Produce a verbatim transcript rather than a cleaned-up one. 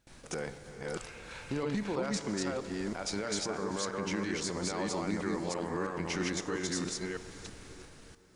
Day. Yeah. You know, people ask me, as an expert on American Judaism, and now as a leader of one of American Jewish greatest